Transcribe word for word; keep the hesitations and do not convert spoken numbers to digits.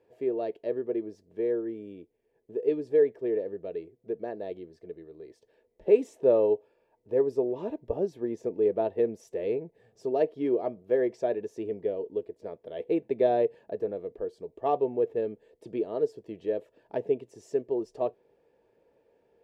I feel like everybody was very, it was very clear to everybody that Matt Nagy was going to be released. Pace, though, there was a lot of buzz recently about him staying. So like you, I'm very excited to see him go. Look, it's not that I hate the guy. I don't have a personal problem with him. To be honest with you, Jeff, I think it's as simple as talk.